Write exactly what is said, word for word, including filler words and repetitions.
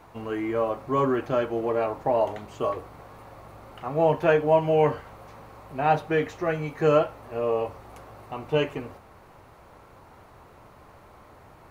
on the uh, rotary table without a problem. So I'm going to take one more nice big stringy cut. Uh, I'm taking